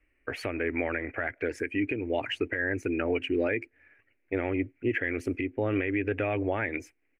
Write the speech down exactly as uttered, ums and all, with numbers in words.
or Sunday morning practice, if you can watch the parents and know what you like, you know, you, you train with some people and maybe the dog whines.